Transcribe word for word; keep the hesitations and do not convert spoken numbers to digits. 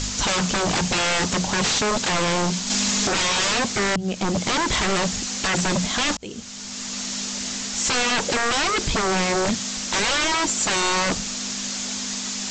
talking about the question of why being an empath isn't healthy. So, in my opinion, I saw